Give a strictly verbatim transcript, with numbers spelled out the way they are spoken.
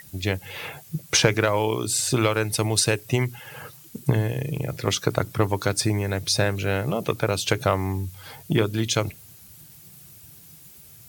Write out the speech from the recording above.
gdzie przegrał z Lorenzo Musettim. Ja troszkę tak prowokacyjnie napisałem, że no to teraz czekam i odliczam